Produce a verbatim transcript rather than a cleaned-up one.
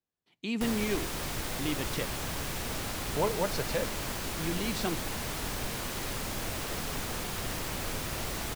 Even you, leave a tip. What, what's a tip? You leave some